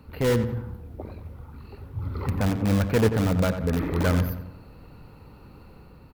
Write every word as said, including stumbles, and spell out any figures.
נמקד את המבט בנקודה מסוימת.